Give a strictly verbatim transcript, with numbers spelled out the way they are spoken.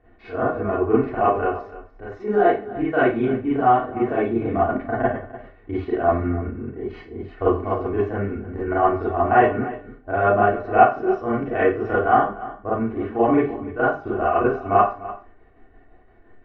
Ich hatte mir gewünscht habe, dass, dass dieser, dieser, dieser, dieser jemand, ich, ähm, ich, ich versuche noch so ein bisschen den Namen zu vermeiden, äh, mal zu Gast ist und ja, jetzt ist er da und ich freue mich, dass du da bist, machst